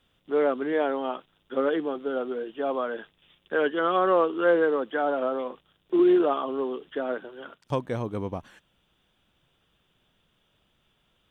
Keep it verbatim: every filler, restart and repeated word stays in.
ပြောတာမနေ့ကတော့ဒေါ်လာအိမ်မှာပြောတာပြောကြားပါတယ်အဲ့တော့ကျွန်တော်ကတော့လဲလဲတော့ကြားတာကတော့ဦးလေးကအောင်လို့ကြားတယ်ခင်ဗျဟုတ်ကဲ့ဟုတ်ကဲ့ပါပါ